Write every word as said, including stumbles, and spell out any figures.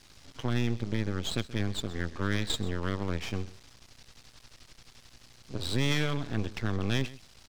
claim to be the recipients of your grace and your revelation, the zeal and determination